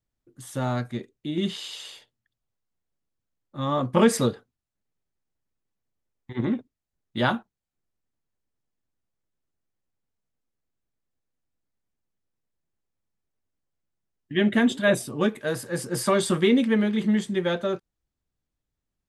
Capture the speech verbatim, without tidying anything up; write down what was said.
sage ich äh, Brüssel. Mhm. Ja? Wir haben keinen Stress. Ruhig. Es, es, es soll so wenig wie möglich müssen die Wörter